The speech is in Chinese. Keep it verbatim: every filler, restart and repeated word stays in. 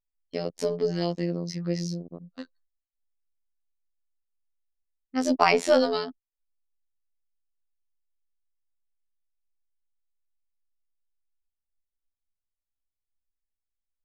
就真不知道这个东西会是什么。它是白色的吗？